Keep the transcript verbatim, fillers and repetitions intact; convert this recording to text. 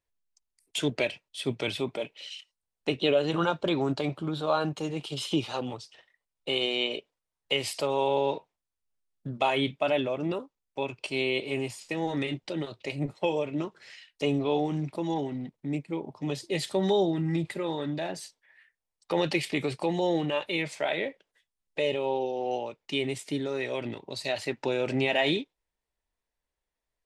Súper, súper, súper. Te quiero hacer una pregunta incluso antes de que sigamos. Eh, ¿esto va a ir para el horno? Porque en este momento no tengo horno, tengo un como un micro, como es, es como un microondas. ¿Cómo te explico? Es como una air fryer, pero tiene estilo de horno, o sea, se puede hornear ahí.